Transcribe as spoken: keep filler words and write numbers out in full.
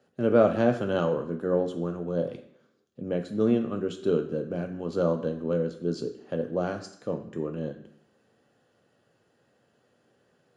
In about half an hour the girls went away, and Maximilian understood that Mademoiselle Danglars' visit had at last come to an end.